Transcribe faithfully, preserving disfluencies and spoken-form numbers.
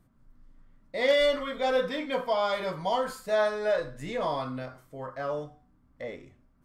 And we've got a dignified of Marcel Dion for L A.